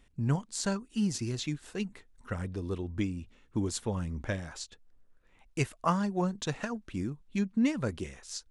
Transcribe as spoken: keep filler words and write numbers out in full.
"Not so easy as you think," cried the little bee who was flying past. "If I weren't to help you, you'd never guess.